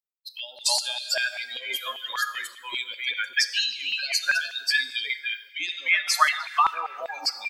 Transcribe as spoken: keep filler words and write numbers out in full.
Be in the right spot.